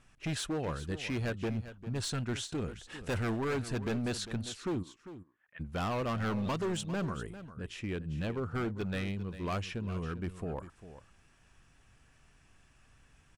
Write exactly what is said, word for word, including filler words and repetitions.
She swore that she had been misunderstood, that her words had been misconstrued, and vowed on her mother's memory that she had never heard the name of Lacheneur before.